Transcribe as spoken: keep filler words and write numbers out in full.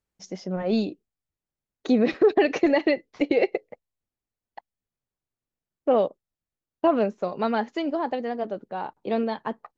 してしまい、気分悪くなるっていう。そう。多分そう。まあまあ、普通にご飯食べてなかったとか、いろんなあ